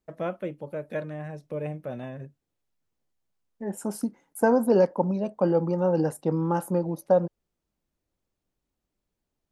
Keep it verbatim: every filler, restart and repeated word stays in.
papa y poca carne, ajá, es por empanadas. Eso sí, ¿sabes de la comida colombiana de las que más me gustan?